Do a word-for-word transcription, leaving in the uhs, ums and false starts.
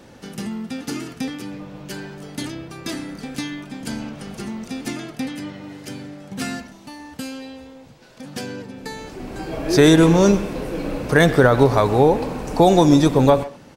제 이름은 프랭크라고 하고 콩고 민주공화국